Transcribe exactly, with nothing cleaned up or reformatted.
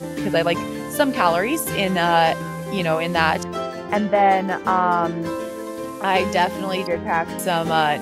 because I like some calories in, uh, you know, in that. And then um, I definitely did pack some uh,